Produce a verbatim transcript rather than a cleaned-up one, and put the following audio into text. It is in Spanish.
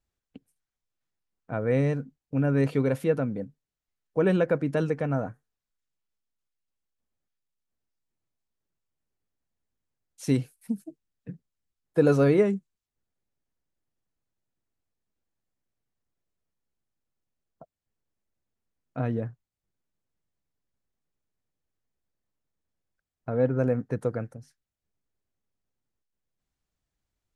A ver, una de geografía también. ¿Cuál es la capital de Canadá? Sí, ¿te lo sabías? Ah, ya. A ver, dale, te toca entonces.